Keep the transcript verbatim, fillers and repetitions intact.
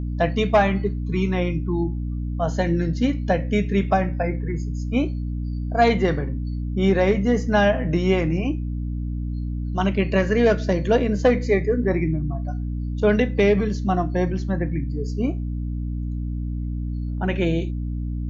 Thirty point three nine two percent నుంచి thirty three point five three సిక్స్కి rise చేయబడింది. ఈ రైజ్ చేసిన డిఏని మనకి ట్రెజరీ వెబ్సైట్లో ఇన్సైట్ చేయడం జరిగిందనమాట. చూడండి, పే బిల్స్, మనం పే బిల్స్ మీద క్లిక్ చేసి మనకి